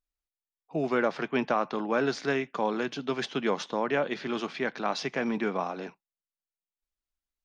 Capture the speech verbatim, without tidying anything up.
Hoover ha frequentato il Wellesley College dove studiò storia e filosofia classica e medievale.